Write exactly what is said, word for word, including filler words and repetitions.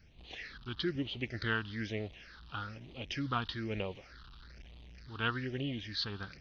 The two groups will be compared using um, a two by two ANOVA. Whatever you're going to use, you say that.